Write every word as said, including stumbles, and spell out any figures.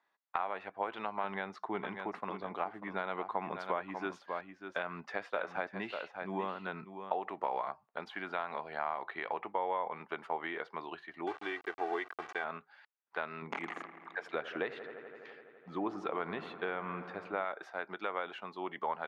Aber ich habe heute nochmal einen ganz coolen einen Input von unserem Grafikdesigner bekommen, und zwar hieß es, ähm, Tesla ist halt nicht nur ein Autobauer. Ganz viele sagen auch, ja, okay, Autobauer, und wenn V W erstmal so richtig loslegt, der V W-Konzern, dann geht Tesla schlecht. So ist es aber nicht. Ähm, Tesla ist halt mittlerweile schon so, die bauen halt